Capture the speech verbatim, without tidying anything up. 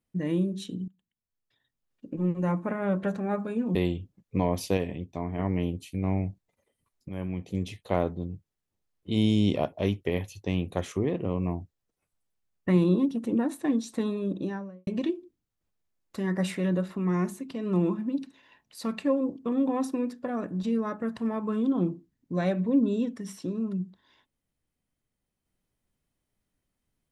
dente, não dá pra, pra tomar banho, não. Sei. Nossa, é, então realmente não, não é muito indicado, né? E a- aí perto tem cachoeira ou não? Tem, aqui tem bastante. Tem em Alegre, tem a Cachoeira da Fumaça, que é enorme. Só que eu, eu não gosto muito pra, de ir lá para tomar banho, não. Lá é bonito, assim.